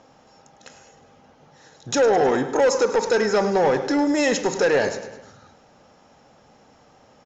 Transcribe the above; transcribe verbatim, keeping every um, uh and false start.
Джой, просто повтори за мной. Ты умеешь повторять?